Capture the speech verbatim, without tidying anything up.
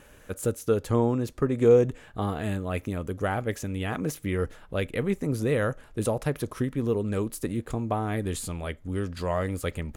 That sets the tone is pretty good, uh, and like, you know, the graphics and the atmosphere, like everything's there. There's all types of creepy little notes that you come by. There's some like weird drawings like in